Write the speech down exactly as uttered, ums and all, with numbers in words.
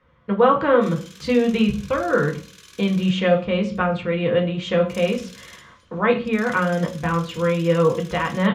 And welcome to the third Indie Showcase, Bounce Radio Indie Showcase, right here on bounce radio dot net.